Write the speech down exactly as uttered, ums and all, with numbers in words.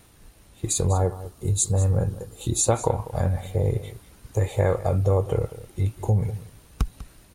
His wife is named Hisako and they have a daughter, Ikumi.